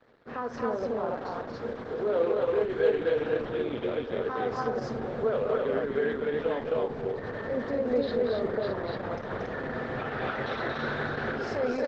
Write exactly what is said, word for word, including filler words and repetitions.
How small the part? Well, very, very, very, very tiny. How small? Well, very, very, very long talk. It's doing mission. So you